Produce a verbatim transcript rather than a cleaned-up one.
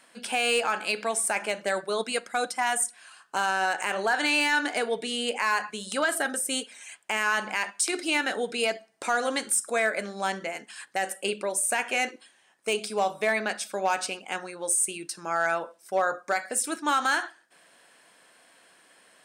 U K on April second, there will be a protest uh, at eleven A M It will be at the U S Embassy, and at two P M it will be at Parliament Square in London. That's April second. Thank you all very much for watching, and we will see you tomorrow for Breakfast with Mama.